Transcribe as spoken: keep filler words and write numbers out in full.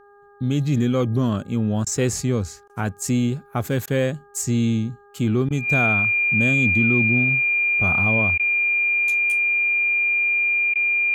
méjìlélọ́gbọ̀n ìwọ̀n celsius àti afẹ́fẹ́ ti kìlómítà mẹ́rìndínlógún per hour.